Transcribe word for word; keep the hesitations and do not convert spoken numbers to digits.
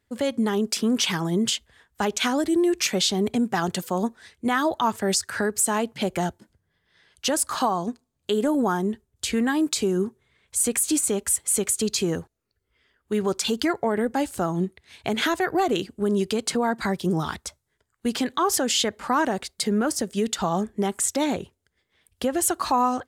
COVID nineteen challenge, Vitality Nutrition in Bountiful now offers curbside pickup. Just call eight oh one, two nine two, six six six two. We will take your order by phone and have it ready when you get to our parking lot. We can also ship product to most of Utah next day. Give us a call